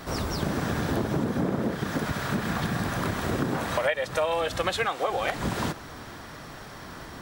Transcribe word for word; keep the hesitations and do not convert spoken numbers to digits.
Joder, esto, esto me suena un huevo, ¿eh?